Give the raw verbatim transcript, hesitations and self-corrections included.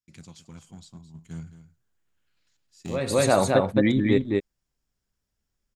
quatorze pour la France. Hein, donc, euh, c'est... Ouais, c'est ouais, ça. En fait, lui, il est...